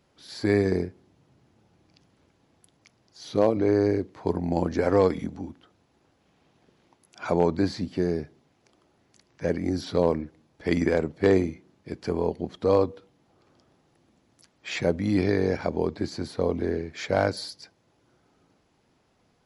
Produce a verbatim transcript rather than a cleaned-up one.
سه سال پرماجرایی بود. حوادثی که در این سال پی در پی اتفاق افتاد شبیه حوادث سال شصت